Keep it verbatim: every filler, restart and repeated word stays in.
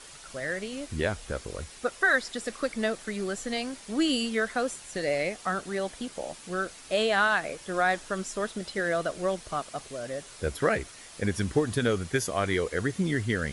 clarity. Yeah, definitely. But first, just a quick note for you listening. We, your hosts today, aren't real people. We're A I derived from source material that World Pop uploaded. That's right. And it's important to know that this audio, everything you're hearing,